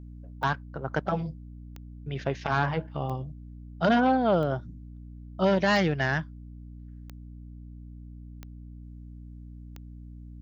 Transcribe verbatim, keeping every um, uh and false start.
ปลั๊กแล้วก็ต้องมีไฟฟ้าให้พอเออเออได้อยู่นะ